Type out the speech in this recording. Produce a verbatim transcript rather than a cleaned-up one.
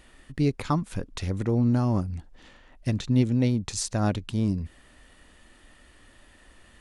It'd be a comfort to have it all known and to never need to start again.